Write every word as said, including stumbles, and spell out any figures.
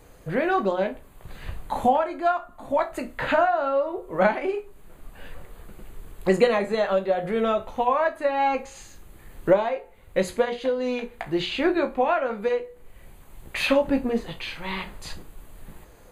adrenal gland, cortical, cortical, right? It's gonna act on the adrenal cortex, right? Especially the sugar part of it. Tropic means attract.